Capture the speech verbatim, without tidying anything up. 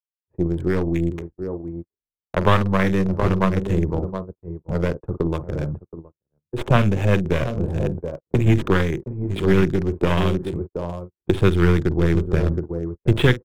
He was real weak. He was real weak. I brought him right in, brought him on the table. My vet took a look at him. This time the head vet was head vet. And he's great. He's really good with dogs. Just has a really good way with them. He checked